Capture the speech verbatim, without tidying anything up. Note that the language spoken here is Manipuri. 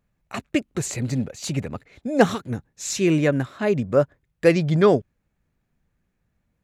ꯑꯄꯤꯛꯄ ꯁꯦꯝꯖꯤꯟꯕ ꯑꯁꯤꯒꯤꯗꯃꯛ ꯅꯍꯥꯛꯅ ꯁꯦꯜ ꯌꯥꯝꯅ ꯍꯥꯏꯔꯤꯕ ꯀꯔꯤꯒꯤꯅꯣ?